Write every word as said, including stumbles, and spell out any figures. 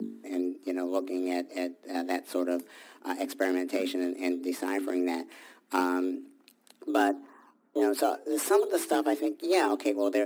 and you know, looking at, at uh, that sort of uh, experimentation and, and deciphering that. Um, but, you know, so some of the stuff I think, yeah, okay, well, there